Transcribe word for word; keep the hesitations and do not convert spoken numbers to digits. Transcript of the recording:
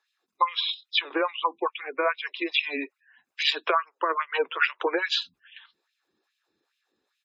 Nós tivemos a oportunidade aqui de visitar o parlamento japonês